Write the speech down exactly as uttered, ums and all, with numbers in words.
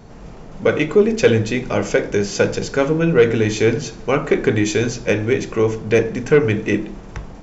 But equally challenging are factors such as government regulations, market conditions and wage growth that determine it.